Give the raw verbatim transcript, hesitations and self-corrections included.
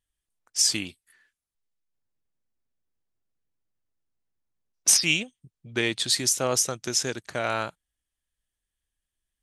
Sí, sí, de hecho sí está bastante cerca